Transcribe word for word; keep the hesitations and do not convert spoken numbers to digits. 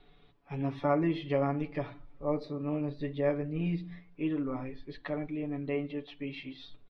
Anophelis javanica, also known as the Javanese edelweiss, is currently an endangered species.